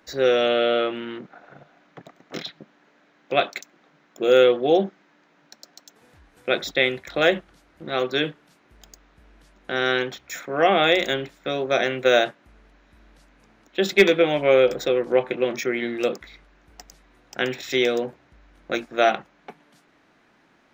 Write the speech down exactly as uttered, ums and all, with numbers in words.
um, black uh, wool, black stained clay, that'll do, and try and fill that in there, just to give it a bit more of a sort of rocket launcher-y look and feel like that.